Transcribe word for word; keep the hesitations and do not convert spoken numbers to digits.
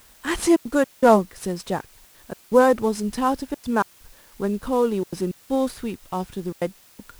"At him, good dog!" says Jack, and the word wasn't out of his mouth when Coley was in full sweep after the red dog.